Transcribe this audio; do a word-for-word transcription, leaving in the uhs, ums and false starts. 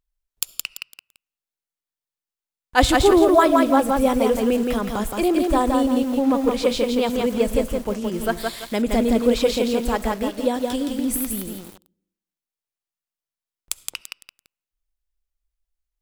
Ashukuru wa University ya Nairobi main campus iri mitani ni kuma kuresha sheni ya Florida State Police na mitani ni kuresha sheni ya tagadi ya K B C.